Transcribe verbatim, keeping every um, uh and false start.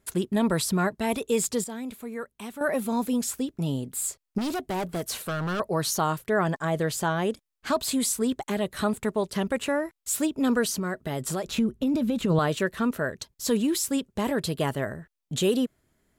Sleep Number Smart Bed is designed for your ever-evolving sleep needs. Need a bed that's firmer or softer on either side? Helps you sleep at a comfortable temperature? Sleep Number Smart Beds let you individualize your comfort, so you sleep better together. J D